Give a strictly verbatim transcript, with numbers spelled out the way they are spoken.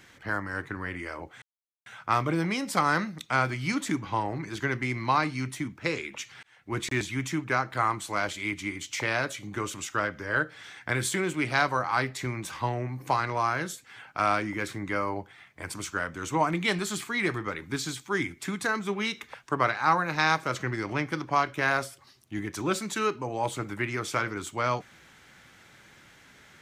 Para-American Radio. Um, but in the meantime, uh, the YouTube home is going to be my YouTube page, which is youtube.com slash AGHchats. You can go subscribe there. And as soon as we have our iTunes home finalized, uh, you guys can go and subscribe there as well. And again, this is free to everybody. This is free. Two times a week for about an hour and a half. That's going to be the link of the podcast. You get to listen to it, but we'll also have the video side of it as well.